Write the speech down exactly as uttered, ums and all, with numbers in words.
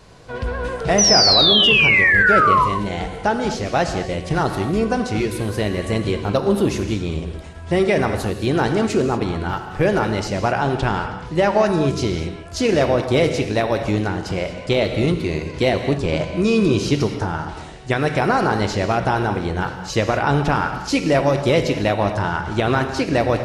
爱下个我龙井康的会改电站呢，当你写吧写的，前两岁人当基于松山的站的，当到温州修的人，人家那么说的那年修那么人呢，河南的写吧的安昌，两个年纪，几个两个改几个两个就拿去，改短短改不改，年年习足他。让那加拿大的写吧打那么人呢，写吧的安昌，几个两个改几个两个他，让那几个两个